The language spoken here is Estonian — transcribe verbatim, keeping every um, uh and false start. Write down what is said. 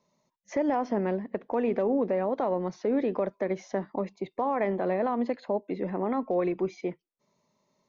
Selle asemel, et kolida uude ja odavamasse üürikorterisse, ostis paar endale elamiseks hoopis ühe vana koolibussi.